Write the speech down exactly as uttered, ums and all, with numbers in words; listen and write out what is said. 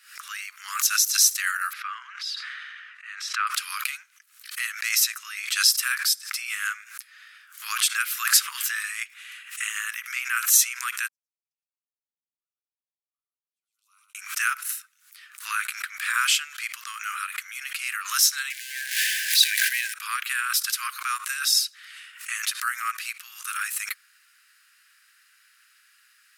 He wants us to stare at our phones and stop talking and basically just text, D M, watch Netflix all day, and it may not seem like that lacking depth, lacking compassion, people don't know how to communicate or listen anymore, so we created a podcast to talk about this and to bring on people that I think